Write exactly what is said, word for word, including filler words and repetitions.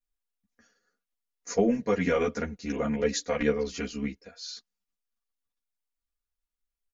Fou un període tranquil en la història dels jesuïtes.